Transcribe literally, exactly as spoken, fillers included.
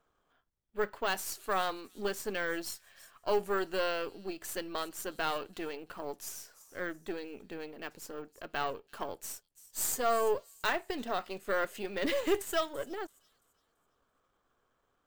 requests from listeners over the weeks and months about doing cults, or doing doing an episode about cults. So I've been talking for a few minutes, so no.